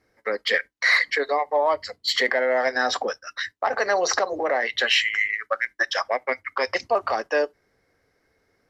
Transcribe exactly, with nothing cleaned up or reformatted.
project 所以的话제가 na squad para que não os camurai chashi bagay na java para que para cada